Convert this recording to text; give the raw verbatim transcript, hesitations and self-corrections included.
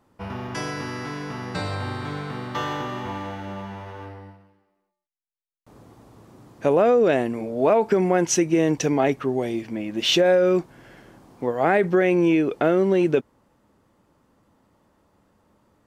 Hello and welcome once again to Microwave Me, the show where I bring you only the